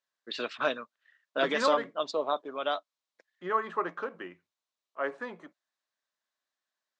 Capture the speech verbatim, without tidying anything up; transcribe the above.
reach to the final. And I guess I'm, it, I'm sort of happy about that. You know what, what it could be? I think